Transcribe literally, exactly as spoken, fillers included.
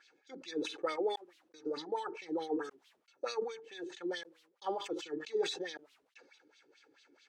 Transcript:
He gives Raoul the marching orders, which is when Officer gives them.